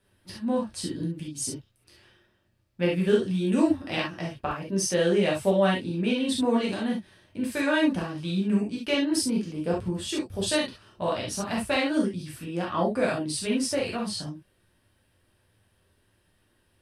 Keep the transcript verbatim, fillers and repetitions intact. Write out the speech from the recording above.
Må tiden vise. Hvad vi ved lige nu er, at Biden stadig er foran i meningsmålingerne. En føring, der lige nu i gennemsnit ligger på syv procent og altså er faldet i flere afgørende svingstater som